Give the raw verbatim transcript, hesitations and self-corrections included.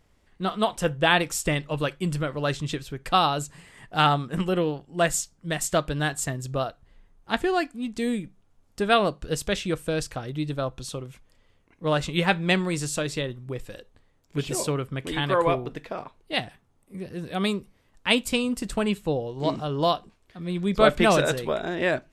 Not not to that extent of like intimate relationships with cars, um, a little less messed up in that sense. But I feel like you do develop, especially your first car, you do develop a sort of relation. You have memories associated with it, with sure. this sort of mechanical. Well, you grow up with the car. Yeah, I mean, eighteen to twenty-four, a lot. Mm. A lot. I mean, we so both know it's. What, uh, yeah.